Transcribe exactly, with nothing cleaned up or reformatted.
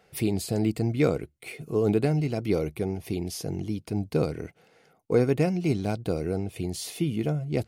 finns en liten björk och under den lilla björken finns en liten dörr och över den lilla dörren finns fyra jätte